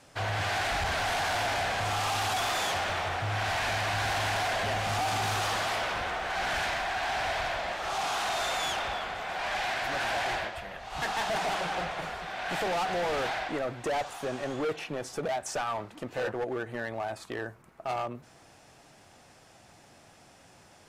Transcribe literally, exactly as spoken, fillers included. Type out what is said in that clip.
Just a lot more, you know, depth and, and richness to that sound compared to what we were hearing last year. Um,